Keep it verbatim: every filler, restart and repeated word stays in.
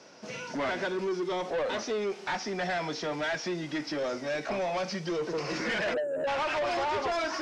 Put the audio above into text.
What? I got the music off. What? I seen I seen the Hammer show, man. I seen you get yours, man. Come on, why don't you do it for me? What you trying to say?